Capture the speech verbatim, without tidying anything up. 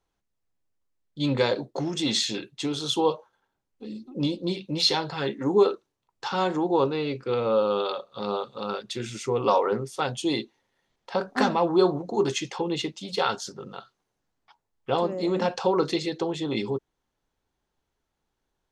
应该估计是，就是说，你你你想想看，如果他如果那个呃呃，就是说老人犯罪，他干嘛嗯，无缘无故的去偷那些低价值的呢？然后因为他对，偷了这些东西了以后。